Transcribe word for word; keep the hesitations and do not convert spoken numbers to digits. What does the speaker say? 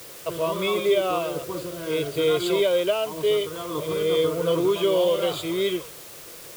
La familia este, sigue adelante, eh, un orgullo recibir